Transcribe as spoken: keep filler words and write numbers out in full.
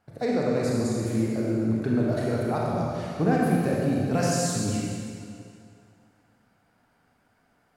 أيضا الرئيس المصري في القمة الأخيرة في العقبة هناك في تأكيد رسمي